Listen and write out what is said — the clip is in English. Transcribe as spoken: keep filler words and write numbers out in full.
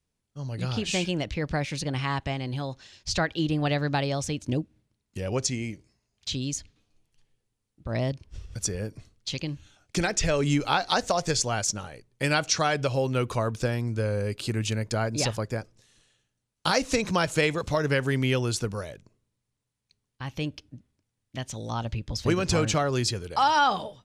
Oh, my gosh. You keep thinking that peer pressure is going to happen and he'll start eating what everybody else eats. Nope. Yeah, what's he eat? Cheese. Bread. That's it. Chicken. Can I tell you, I, I thought this last night, and I've tried the whole no-carb thing, the ketogenic diet and yeah. stuff like that. I think my favorite part of every meal is the bread. I think that's a lot of people's favorite We went to part. O'Charlie's the other day. Oh.